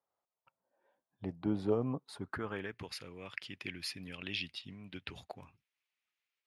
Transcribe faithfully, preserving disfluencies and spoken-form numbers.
Les deux hommes se querellaient pour savoir qui était le seigneur légitime de Tourcoing.